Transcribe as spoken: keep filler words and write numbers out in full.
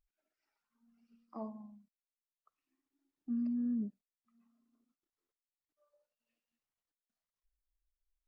어. 음.